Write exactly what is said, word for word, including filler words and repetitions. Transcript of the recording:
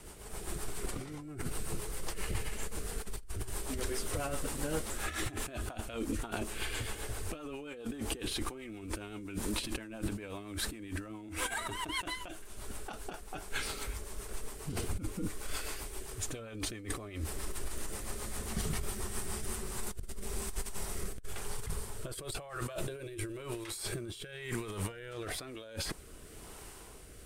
You gonna be surprised at that? I hope not. By the way, I did catch the queen one time, but she turned out to be a long, skinny drone. Still hadn't seen the queen. That's what's hard about doing these removals in the shade with a veil or sunglasses.